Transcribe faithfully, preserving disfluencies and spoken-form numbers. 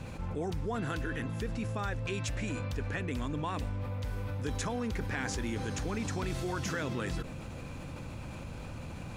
or one hundred fifty-five H P depending on the model. The towing capacity of the twenty twenty-four Trailblazer